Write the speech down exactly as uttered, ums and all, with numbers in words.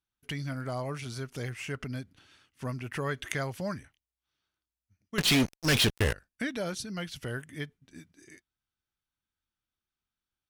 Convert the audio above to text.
fifteen hundred dollars as if they're shipping it from Detroit to California. Which makes it fair. It does. It makes it fair. It, it, it